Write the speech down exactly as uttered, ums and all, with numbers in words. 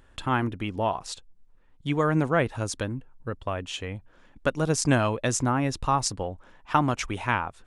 time to be lost." "You are in the right, husband," replied she, "but let us know, as nigh as possible, how much we have,